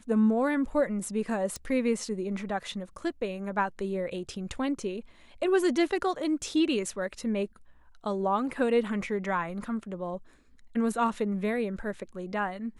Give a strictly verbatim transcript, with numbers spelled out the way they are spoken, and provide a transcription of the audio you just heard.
the more importance because, previous to the introduction of clipping about the year eighteen twenty, it was a difficult and tedious work to make a long-coated hunter dry and comfortable, and was often very imperfectly done.